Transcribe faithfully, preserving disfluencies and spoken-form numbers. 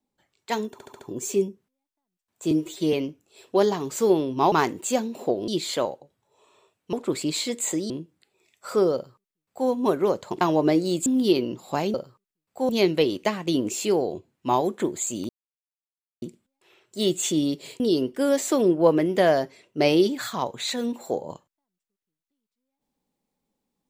张同心。今天我朗诵毛《满江红》一首，毛主席诗词吟，贺郭沫若同，让我们以精饮怀顾念伟大领袖毛主席，一起饮歌颂我们的美好生活。